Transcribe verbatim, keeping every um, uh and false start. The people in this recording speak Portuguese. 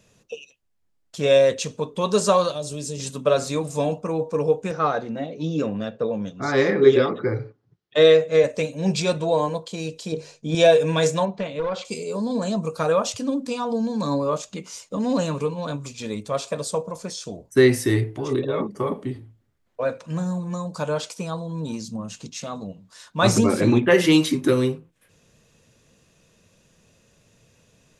Que é tipo, todas a- as Wizards do Brasil vão pro, pro Hopi Hari, né? Iam, né? Pelo Ah, menos. é? E Legal, cara. é, é, tem um dia do ano que, que ia, mas não tem. Eu acho que eu não lembro, cara. Eu acho que não tem aluno, não. Eu acho que eu não lembro, eu não lembro direito. Eu acho que era só professor. Sei, sei. Pô, Acho que legal, era- top. ou é- não, não, cara. Eu acho que tem aluno mesmo. Eu acho que tinha aluno. Mas Nossa, é enfim. muita gente então, hein?